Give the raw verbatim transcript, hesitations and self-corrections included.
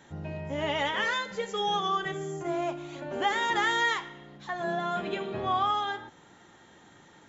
And I just wanna say that I, I love you more.